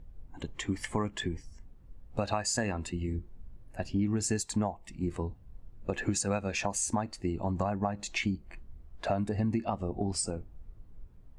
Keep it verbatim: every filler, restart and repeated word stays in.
and a tooth for a tooth. But I say unto you, that ye resist not evil, but whosoever shall smite thee on thy right cheek, turn to him the other also.